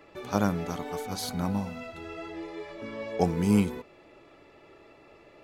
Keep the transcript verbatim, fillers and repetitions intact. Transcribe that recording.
پرم در قفس نماند، امید